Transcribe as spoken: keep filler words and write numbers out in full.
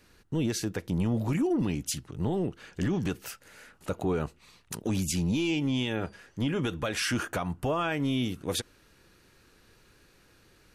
ну, если такие неугрюмые типы, ну, любят такое уединение, не любят больших компаний, во всяком